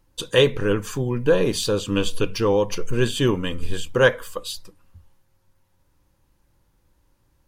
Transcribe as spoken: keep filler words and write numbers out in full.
"It's April Fool Day," says Mister George, resuming his breakfast.